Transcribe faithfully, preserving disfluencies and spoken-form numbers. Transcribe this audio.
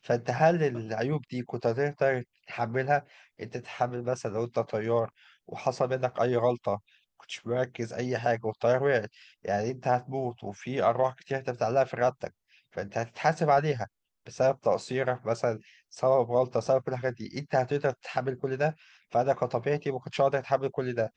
فأنت هل العيوب دي كنت هتقدر تتحمّلها؟ أنت تتحمّل مثلًا لو أنت طيار وحصل منّك أي غلطة، ما كنتش مركّز أي حاجة والطيارة وقعت، يعني أنت هتموت وفي أرواح كتير أنت متعلقة في رقبتك، فأنت هتتحاسب عليها بسبب تقصيرك مثلًا، سبب غلطة، سبب كل الحاجات دي، أنت هتقدر تتحمّل كل ده؟ فأنا كطبيعتي ما كنتش هاقدر أتحمّل كل ده.